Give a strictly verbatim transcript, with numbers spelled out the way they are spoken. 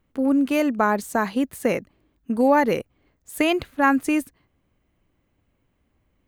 ᱯᱩᱱᱜᱮᱞ ᱵᱟᱨ ᱥᱟᱹᱦᱤᱛ ᱥᱮᱫ ᱜᱳᱣᱟ ᱨᱮ ᱥᱮᱱᱴ ᱯᱷᱨᱟᱱᱥᱤᱥ